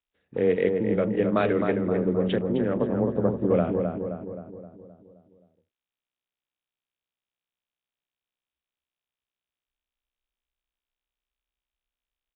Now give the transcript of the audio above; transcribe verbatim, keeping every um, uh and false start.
e, e quindi va via il mare organizzando concerti, quindi è una cosa molto particolare.